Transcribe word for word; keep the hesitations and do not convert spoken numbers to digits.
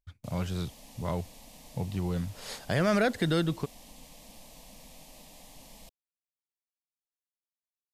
ale že wow, obdivujem. A ja mám rád, keď dojdu